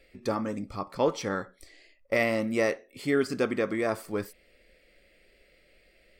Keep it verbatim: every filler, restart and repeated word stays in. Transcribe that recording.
dominating pop culture. And yet here's the W W F with